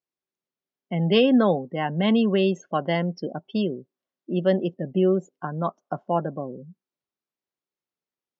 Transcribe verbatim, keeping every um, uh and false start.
And they know there are many ways for them to appeal, even if the bills are not affordable.